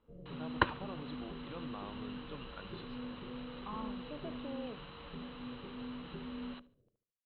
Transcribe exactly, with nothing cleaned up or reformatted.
그냥 한번 다 팔아보지 뭐 이런 마음은 좀 안 드셨어요? 아 솔직히